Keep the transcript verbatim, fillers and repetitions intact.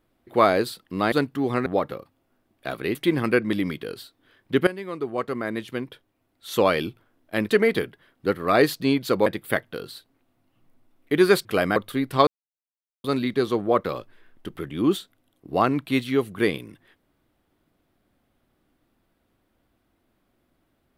requires nine thousand two hundred water, average fifteen hundred millimeters. Depending on the water management, soil, and estimated that rice needs about factors. It is a climate three thousand liters of water to produce one kilogram of grain.